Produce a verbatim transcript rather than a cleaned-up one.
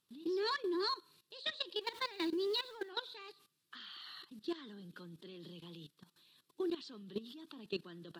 No, no, eso se queda para las niñas golosas. Ah, ya lo encontré el regalito. Una sombrilla para que cuando